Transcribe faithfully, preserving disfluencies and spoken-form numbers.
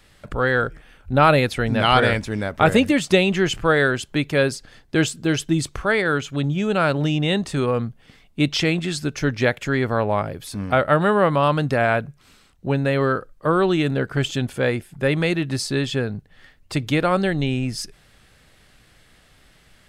prayer, not answering that not prayer. Not answering that prayer. I think there's dangerous prayers because there's there's these prayers, when you and I lean into them, it changes the trajectory of our lives. Mm. I, I remember my mom and dad, when they were early in their Christian faith, they made a decision to get on their knees